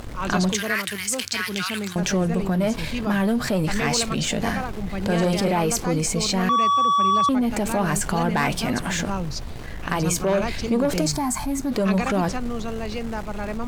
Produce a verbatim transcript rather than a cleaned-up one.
اما چون رئیس جمهور کنترل بکنه مردم خیلی خشمگین شدن تا جایی که رئیس پلیس شهر این اتفاق از کار برکنار شد. الیس بول میگفتش که از حزب دموکرات